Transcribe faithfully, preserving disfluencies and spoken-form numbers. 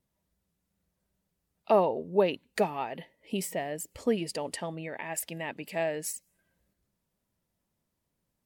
"Oh, wait, God," he says, "please don't tell me you're asking that because..."